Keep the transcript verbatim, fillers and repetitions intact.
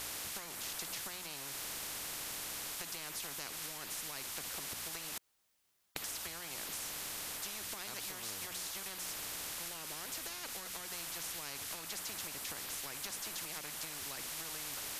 approach to training the dancer that wants like the complete experience? Do you find Absolutely. that your your students glom onto that, or are they just like, oh, just teach me the tricks, like just teach me how to do like really